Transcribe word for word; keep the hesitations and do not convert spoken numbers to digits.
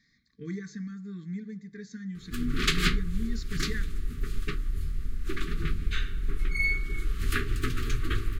Hoy, hace más de dos mil veintitrés años, se cumple un día muy especial.